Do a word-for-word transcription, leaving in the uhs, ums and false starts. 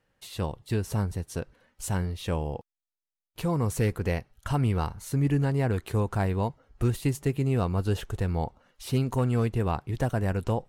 章じゅうさん節、参照。今日の聖句で、神はスミルナにある教会を物質的には貧しくても、信仰においては豊かであると